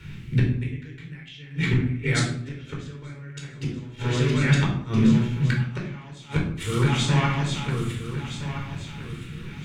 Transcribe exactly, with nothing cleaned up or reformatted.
Make a good connection. Yeah. For sale by owner title. For sale by got the house. For house. For house.